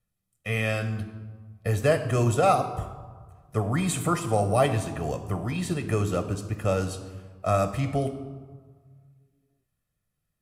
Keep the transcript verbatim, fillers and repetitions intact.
And as that goes up, the reason, first of all, why does it go up? The reason it goes up is because uh, people